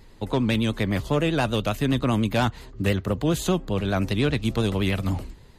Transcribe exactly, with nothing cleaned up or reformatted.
convenio que mejore la dotación económica del propuesto por el anterior equipo de gobierno.